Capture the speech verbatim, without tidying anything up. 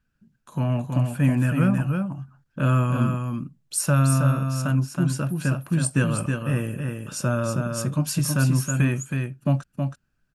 quand, quand on fait une erreur, euh, ça, ça nous pousse à faire plus d'erreurs. Et ça, c'est comme si ça nous fait